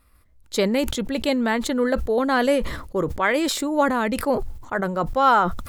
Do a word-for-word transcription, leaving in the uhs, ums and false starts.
Chennai Triplicane mansion உள்ள போனாலே ஒரு பழைய ஷூ வாட அடிக்கும், அடங்கப்பா.